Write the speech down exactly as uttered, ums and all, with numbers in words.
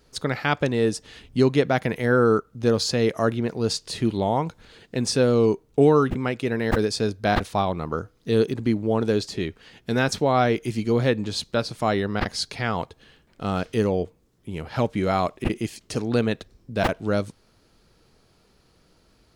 What's going to happen is you'll get back an error that'll say argument list too long. And so, or you might get an error that says bad file number. It'll, it'll be one of those two. And that's why if you go ahead and just specify your max count, uh, it'll, you know, help you out if to limit that rev